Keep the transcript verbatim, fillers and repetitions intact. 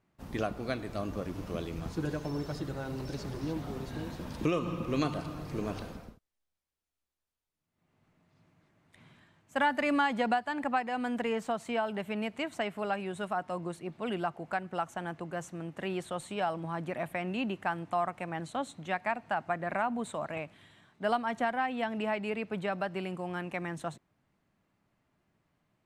dilakukan di tahun dua ribu dua puluh lima. Sudah ada komunikasi dengan Menteri sebelumnya, Bu Risma? Belum, belum ada, belum ada. Serah terima jabatan kepada Menteri Sosial definitif Saifullah Yusuf atau Gus Ipul dilakukan pelaksana tugas Menteri Sosial Muhadjir Effendi di kantor Kemensos Jakarta pada Rabu sore. Dalam acara yang dihadiri pejabat di lingkungan Kemensos